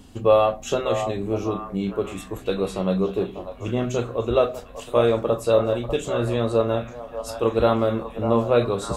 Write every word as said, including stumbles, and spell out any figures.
liczba przenośnych wyrzutni i pocisków tego samego typu. W Niemczech od lat trwają prace analityczne związane z programem nowego systemu